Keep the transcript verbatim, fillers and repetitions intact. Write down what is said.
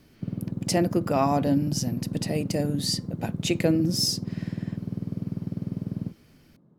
botanical gardens and potatoes, about chickens.